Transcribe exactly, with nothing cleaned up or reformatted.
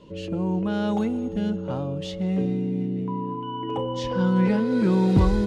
手马尾的好些，怅然如梦。